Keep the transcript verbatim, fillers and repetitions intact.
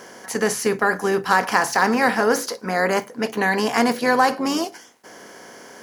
to the Super Glue Podcast. I'm your host, Meredith McNerney. And if you're like me,